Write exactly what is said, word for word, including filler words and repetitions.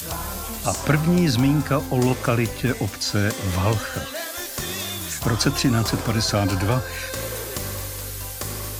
A první zmínka o lokalitě obce Valcha. V roce třináct set padesát dva